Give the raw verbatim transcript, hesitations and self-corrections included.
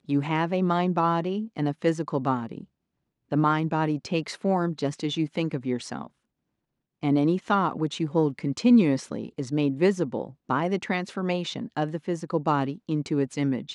You have a mind-body and a physical body. The mind-body takes form just as you think of yourself. And any thought which you hold continuously is made visible by the transformation of the physical body into its image.